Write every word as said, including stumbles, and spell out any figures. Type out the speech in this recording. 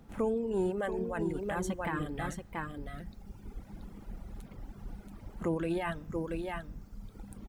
พรุ่งนี้มันวันหยุดราชการราชการนะรู้หรือยังรู้หรือยัง